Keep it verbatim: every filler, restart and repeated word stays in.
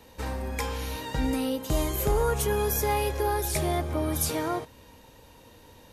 每天付出最多，却不求。